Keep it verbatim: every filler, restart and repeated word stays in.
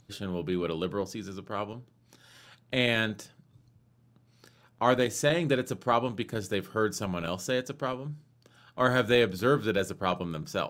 will be what a liberal sees as a problem. And are they saying that it's a problem because they've heard someone else say it's a problem? Or have they observed it as a problem themselves?